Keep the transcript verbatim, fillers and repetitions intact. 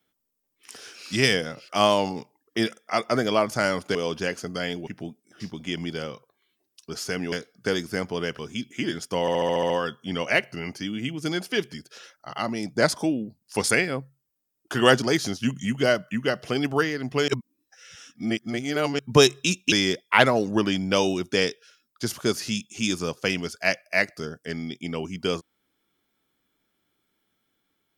Yeah. Um, it, I, I think a lot of times the Samuel Jackson thing, people people give me the the Samuel that, that example of that, but he he didn't start, you know, acting until he was in his fifties. I mean, that's cool for Sam. Congratulations, you you got you got plenty of bread and plenty of, you know what I mean? But he, I don't really know if that, just because he he is a famous act, actor and, you know, he does